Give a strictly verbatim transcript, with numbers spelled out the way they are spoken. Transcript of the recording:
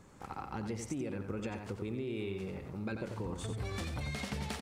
a gestire il progetto, quindi un bel percorso.